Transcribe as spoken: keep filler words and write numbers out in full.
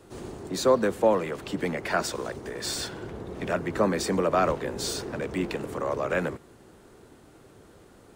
He saw the folly of keeping a castle like this. It had become a symbol of arrogance and a beacon for all our enemies.